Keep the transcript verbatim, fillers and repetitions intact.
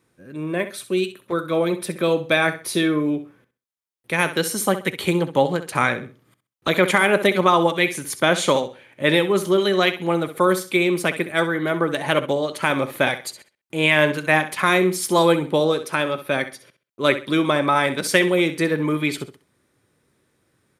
Next week, we're going to go back to God, this is like the king of bullet time. Like, I'm trying to think about what makes it special, and it was literally like one of the first games I could ever remember that had a bullet time effect. And that time-slowing bullet time effect, like, blew my mind. The same way it did in movies with